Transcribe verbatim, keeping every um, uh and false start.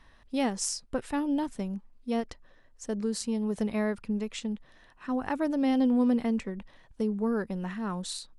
"Yes, but found nothing. Yet," said Lucian with an air of conviction, "however the man and woman entered, they were in the house."